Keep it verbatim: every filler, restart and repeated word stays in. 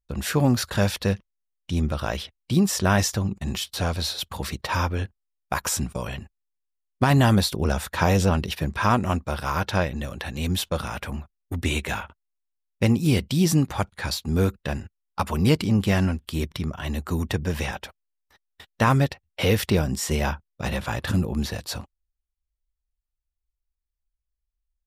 und Führungskräfte, die im Bereich Dienstleistungen und Services profitabel wachsen wollen. Mein Name ist Olaf Kaiser und ich bin Partner und Berater in der Unternehmensberatung Ubega. Wenn ihr diesen Podcast mögt, dann abonniert ihn gern und gebt ihm eine gute Bewertung. Damit helft ihr uns sehr bei der weiteren Umsetzung.